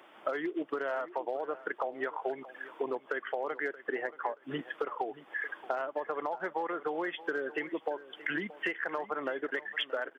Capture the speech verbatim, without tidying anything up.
auch über von wo das der Camion kommt und ob der Gefahrengüter drin hat, nichts bekommen. Äh, was aber nach wie vor so ist, der Simpelplatz bleibt sicher noch für einen Augenblick gesperrt.